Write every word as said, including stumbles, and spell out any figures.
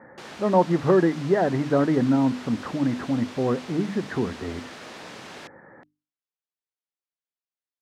I don't know if you've heard it yet, he's already announced some twenty twenty-four Asia Tour dates.